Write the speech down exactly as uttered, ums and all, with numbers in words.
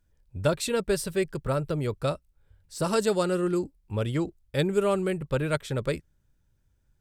దక్షిణ పసిఫిక్ ప్రాంతం యొక్క సహజ వనరులు మరియు ఎన్విరాన్మెంట్ పరిరక్షణపై